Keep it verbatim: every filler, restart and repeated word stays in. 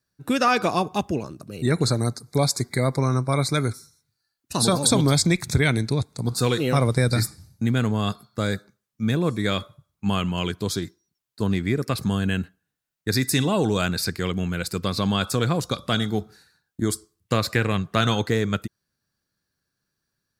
Kyllä tämä aika apulanta meidän. Joku sanoi, että Plastikki on Apulannan paras levy. Se on, se on myös Nick Trianin tuottama. Mutta se oli harva tietää. Siis nimenomaan, tai melodia maailma oli tosi Toni Virtasmainen. Ja sitten siinä lauluäänessäkin oli mun mielestä jotain samaa, että se oli hauska, tai niinku just taas kerran, tai no okei, mä tiedän.